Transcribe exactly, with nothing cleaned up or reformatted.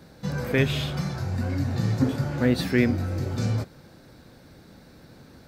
fish, rice shrimp,